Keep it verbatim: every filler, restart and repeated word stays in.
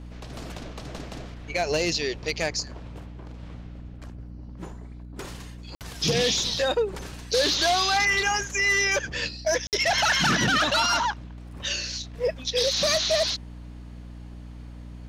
He got lasered. Pickaxe. There's no, there's no way he don't see you.